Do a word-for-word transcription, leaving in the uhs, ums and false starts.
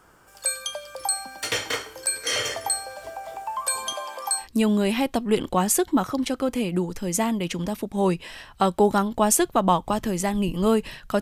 Nhiều người hay tập luyện quá sức mà không cho cơ thể đủ thời gian để chúng ta phục hồi. À, cố gắng quá sức và bỏ qua thời gian nghỉ ngơi có